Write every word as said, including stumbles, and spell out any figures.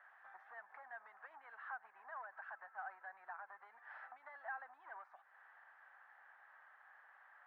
بسام كان من بين الحاضرين وتحدث أيضا إلى عدد من الإعلاميين والصحفيين